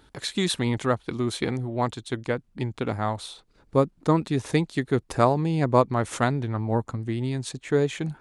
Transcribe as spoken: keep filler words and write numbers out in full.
"Excuse me," interrupted Lucien, who wanted to get into the house. "But don't you think you could tell me about my friend in a more convenient situation?"